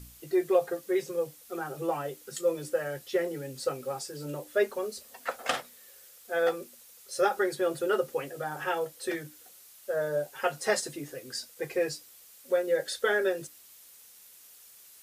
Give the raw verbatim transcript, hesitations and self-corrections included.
They do block a reasonable amount of light as long as they're genuine sunglasses and not fake ones. Um, so that brings me on to another point about how to uh, how to test a few things, because when you're experimenting